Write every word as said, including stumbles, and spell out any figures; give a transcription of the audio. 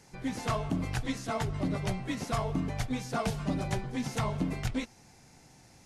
Pisau, pisau, pada bom pisau, pisau, pada bom pisau.